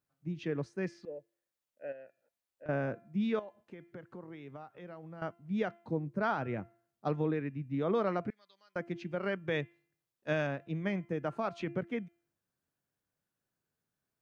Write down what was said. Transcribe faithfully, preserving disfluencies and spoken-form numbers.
dice lo stesso eh, eh, Dio che percorreva era una via contraria al volere di Dio. Allora la prima domanda che ci verrebbe eh, in mente da farci è perché